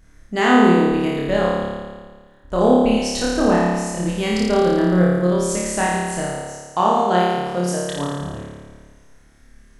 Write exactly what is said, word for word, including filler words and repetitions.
Now we will begin to build. The old bees took the wax and began to build a number of little six-sided cells, all alike and close up to one another.